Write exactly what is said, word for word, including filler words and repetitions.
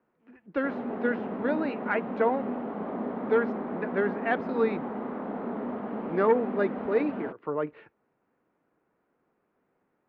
There's, there's really, I don't, there's, there's absolutely no, like, play here for, like,